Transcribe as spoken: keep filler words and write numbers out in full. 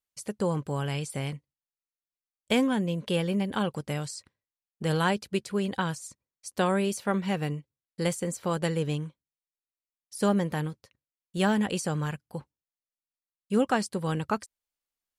sitä tuonpuoleiseen. Englanninkielinen alkuteos The Light Between Us, Stories from Heaven, Lessons for the Living. Suomentanut Jaana Isomarkku. Julkaistu vuonna kaksituhatta